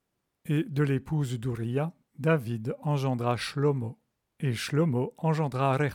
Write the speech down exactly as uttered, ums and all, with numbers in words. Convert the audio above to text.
Et de l'épouse d'Uriya, David engendra Shlomo, et Shlomo engendra Recha.